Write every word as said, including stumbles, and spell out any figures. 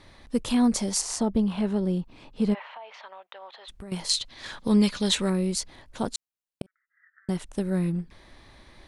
The Countess, sobbing heavily, hid her face on her daughter's breast, while Nicholas rose, clutched her, and left the room.